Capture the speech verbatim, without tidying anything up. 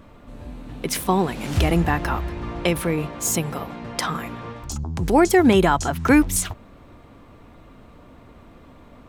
It's falling and getting back up every single time. Boards are made up of groups